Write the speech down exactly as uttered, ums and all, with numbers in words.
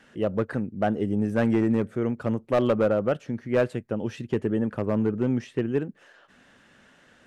Ya bakın, ben elinizden geleni yapıyorum kanıtlarla beraber. Çünkü gerçekten o şirkete benim kazandırdığım müşterilerin